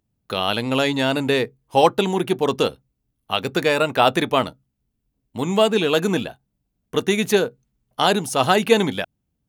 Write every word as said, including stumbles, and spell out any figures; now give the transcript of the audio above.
കാലങ്ങളായി ഞാൻ എന്റെ ഹോട്ടൽ മുറിക്ക് പുറത്ത് അകത്ത് കയറാൻ കാത്തിരിപ്പാണ്, മുൻവാതിൽ ഇളകുന്നില്ല, പ്രത്യേകിച്ച് ആരും സഹായിക്കാനുമില്ല.